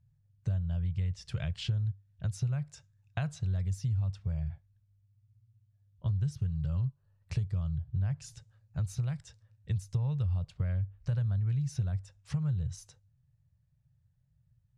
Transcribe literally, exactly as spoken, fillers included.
Then navigate to Action and select Add Legacy Hardware. On this window, click on Next and select Install the hardware that I manually select from a list.